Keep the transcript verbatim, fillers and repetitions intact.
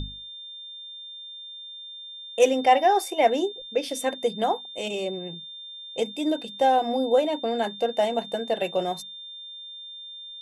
El encargado sí la vi, Bellas Artes no. Em, entiendo que estaba muy buena con un actor también bastante reconocido.